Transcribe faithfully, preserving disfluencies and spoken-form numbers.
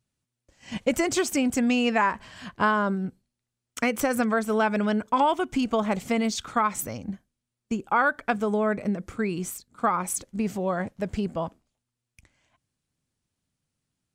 It's interesting to me that um, it says in verse eleven, when all the people had finished crossing, the ark of the Lord and the priest crossed before the people.